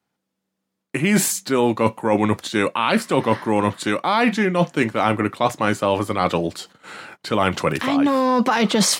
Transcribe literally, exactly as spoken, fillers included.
He's still got growing up to do. I've still got growing up to do. I do not think that I'm going to class myself as an adult till I'm twenty-five. I know, but I just